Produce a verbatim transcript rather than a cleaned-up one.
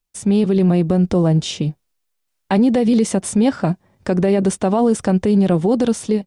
смеивали мои бенто-ланчи. Они давились от смеха, когда я доставала из контейнера водоросли